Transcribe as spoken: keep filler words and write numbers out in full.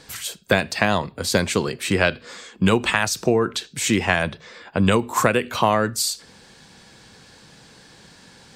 that town, essentially. She had no passport. She had uh, no credit cards.